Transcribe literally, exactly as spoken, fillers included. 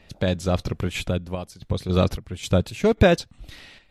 пять, завтра прочитать двадцать, послезавтра прочитать еще пять.